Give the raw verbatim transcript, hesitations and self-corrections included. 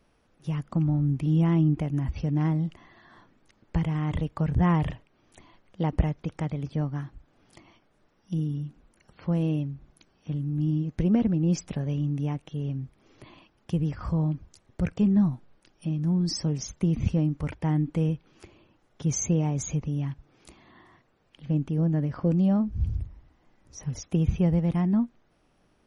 ya como un día internacional para recordar la práctica del yoga. Y fue el mi, primer ministro de India que, que dijo, ¿por qué no? En un solsticio importante que sea ese día. El veintiuno de junio, solsticio de verano,